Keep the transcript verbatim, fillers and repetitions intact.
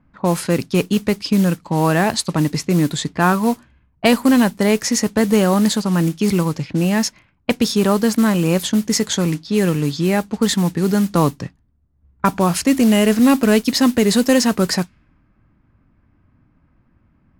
Χόφερ και Ipek Hunor-Kora στο Πανεπιστήμιο του Σικάγο έχουν ανατρέξει σε πέντε αιώνες οθωμανικής λογοτεχνίας, επιχειρώντας να αλλιεύσουν τη σεξουαλική ορολογία που χρησιμοποιούνταν τότε. Από αυτή την έρευνα προέκυψαν περισσότερες από εξακόσιες